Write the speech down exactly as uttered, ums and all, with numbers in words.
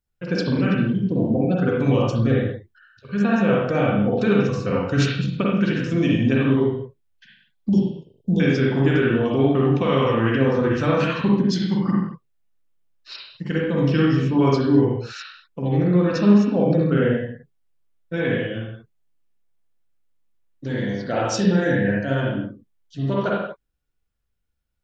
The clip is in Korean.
그때 전날 이 주도 못 먹나 그랬던 것 같은데 회사에서 약간 엎드려 있었어요. 그 사람들이 무슨 일 있냐고. 근데 이제 고개들 뭐 너무 배고파요라고 얘기하면서 이상하다고 눈치 보고 그랬던 기억이 있어가지고 먹는 거를 참을 수가 없는데 네, 네, 그 아침에 약간 김밥 같은